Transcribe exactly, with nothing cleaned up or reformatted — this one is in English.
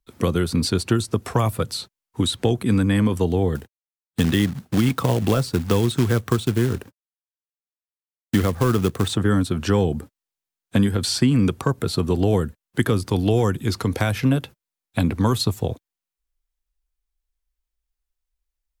brothers and sisters, the prophets, who spoke in the name of the Lord. Indeed, we call blessed those who have persevered. You have heard of the perseverance of Job, and you have seen the purpose of the Lord, because the Lord is compassionate and merciful.